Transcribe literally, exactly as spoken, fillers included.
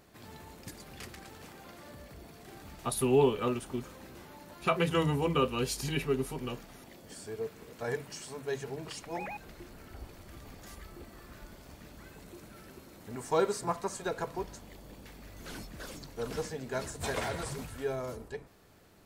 Ach so, alles gut. Ich habe mich nur gewundert, weil ich die nicht mehr gefunden habe. Ich sehe da, da hinten sind welche rumgesprungen. Wenn du voll bist, mach das wieder kaputt. Damit das nicht die ganze Zeit an ist und wir entdecken.